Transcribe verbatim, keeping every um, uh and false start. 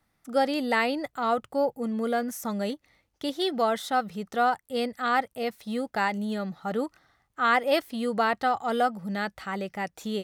गरी लाइन आउटको उन्मूलनसँगै केही वर्षभित्र एनआरएफयूका नियमहरू आरएफयूबाट अलग हुन थालेका थिए।